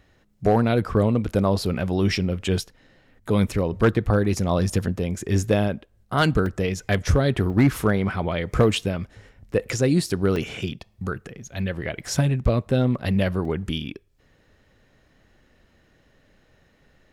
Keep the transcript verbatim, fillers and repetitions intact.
born out of Corona, but then also an evolution of just going through all the birthday parties and all these different things, is that on birthdays, I've tried to reframe how I approach them. That because I used to really hate birthdays. I never got excited about them. I never would be